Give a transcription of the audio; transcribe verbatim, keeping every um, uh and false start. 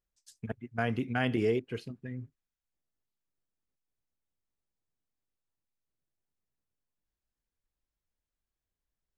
ninety, ninety-eight or something.